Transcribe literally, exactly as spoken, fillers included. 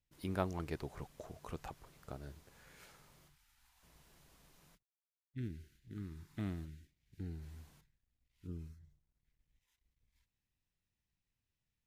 인간관계도 그렇고 그렇다 보니까는 음, 음, 음, 음, 음,